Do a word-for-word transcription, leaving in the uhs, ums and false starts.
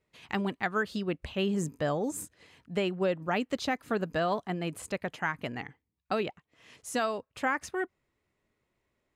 And whenever he would pay his bills, they would write the check for the bill and they'd stick a track in there. Oh, yeah. So tracks were